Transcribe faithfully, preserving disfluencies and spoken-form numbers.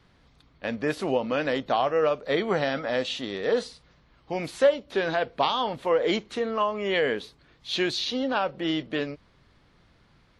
And this woman, a daughter of Abraham as she is, whom Satan had bound for eighteen long years, should she not be been